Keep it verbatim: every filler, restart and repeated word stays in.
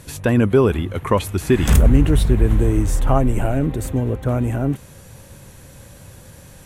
sustainability across the city. I'm interested in these tiny homes, the smaller tiny homes.